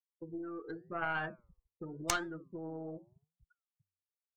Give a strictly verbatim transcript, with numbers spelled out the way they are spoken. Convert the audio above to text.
The review is by the wonderful